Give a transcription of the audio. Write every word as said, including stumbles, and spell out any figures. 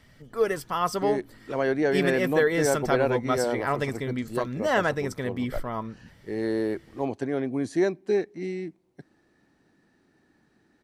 good as possible. Even if there is some type of woke messaging, I don't think it's going to be from them. I think it's going to be from... Eh, no hemos tenido ningún incidente y